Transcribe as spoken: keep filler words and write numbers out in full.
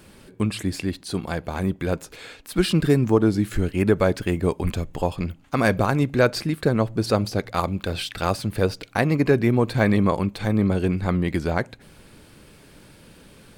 und schließlich zum Albani-Blatt. Zwischendrin wurde sie für Redebeiträge unterbrochen. Am Albani-Blatt lief dann noch bis Samstagabend das Straßenfest. Einige der Demo-Teilnehmer und Teilnehmerinnen haben mir gesagt,